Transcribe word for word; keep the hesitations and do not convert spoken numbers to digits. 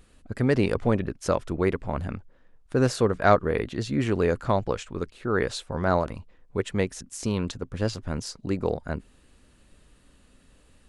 A committee appointed itself to wait upon him, for this sort of outrage is usually accomplished with a curious formality, which makes it seem to the participants legal and